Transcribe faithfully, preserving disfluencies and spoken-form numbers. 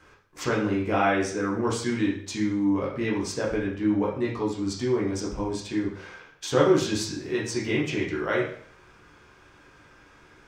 friendly guys that are more suited to uh, be able to step in and do what Nichols was doing, as opposed to Struthers. Just, it's a game changer, right?